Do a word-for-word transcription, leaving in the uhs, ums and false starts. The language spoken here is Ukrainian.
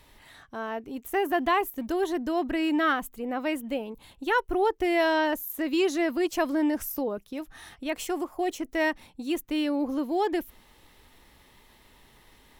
І це задасть дуже добрий настрій на весь день. Я проти свіжевичавлених соків. Якщо ви хочете їсти углеводи,